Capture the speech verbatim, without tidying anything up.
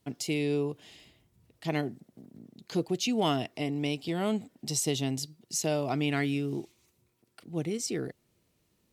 to kind of cook what you want and make your own decisions. So, I mean, are you, what is your